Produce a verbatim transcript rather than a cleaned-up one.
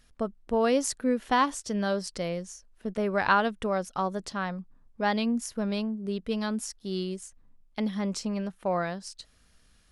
But boys grew fast in those days, for they were out of doors all the time, running, swimming, leaping on skis, and hunting in the forest.